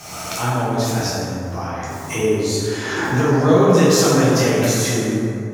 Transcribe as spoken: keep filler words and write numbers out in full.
I'm always fascinated by is the road that somebody takes to